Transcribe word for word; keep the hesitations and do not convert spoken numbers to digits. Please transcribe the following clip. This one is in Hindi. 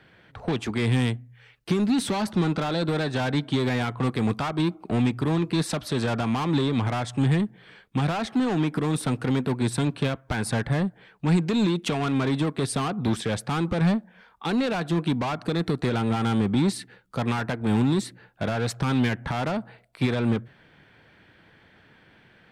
हो चुके हैं। केंद्रीय स्वास्थ्य मंत्रालय द्वारा जारी किए गए आंकड़ों के मुताबिक ओमिक्रॉन के सबसे ज्यादा मामले महाराष्ट्र में हैं। महाराष्ट्र में ओमिक्रॉन संक्रमितों की संख्या पैंसठ है, वहीं दिल्ली चौवन मरीजों के साथ दूसरे स्थान पर है। अन्य राज्यों की बात करें तो तेलंगाना में बीस, कर्नाटक में उन्नीस, राजस्थान में अठारह, केरल में